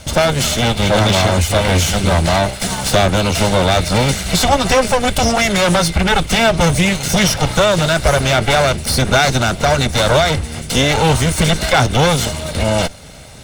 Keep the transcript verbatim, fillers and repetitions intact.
Estava vestindo normal, estava vestindo normal, estava vendo o jogo ao lado. O segundo tempo foi muito ruim mesmo, mas o primeiro tempo eu vi, fui escutando, né, para a minha bela cidade natal, Niterói, e ouvi o Felipe Cardoso,